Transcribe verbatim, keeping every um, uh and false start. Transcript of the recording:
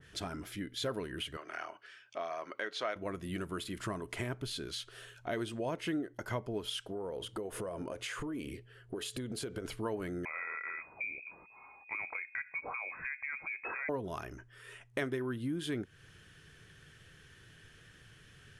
time a few, several years ago now, um, outside one of the University of Toronto campuses, I was watching a couple of squirrels go from a tree where students had been throwing line, and they were using